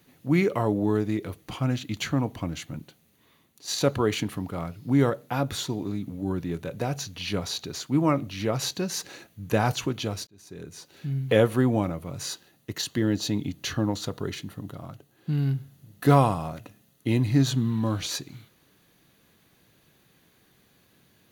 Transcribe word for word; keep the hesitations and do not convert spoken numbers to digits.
We are worthy of punish, eternal punishment, separation from God. We are absolutely worthy of that. That's justice. We want justice. That's what justice is. Mm. Every one of us experiencing eternal separation from God. Mm. God, in his mercy,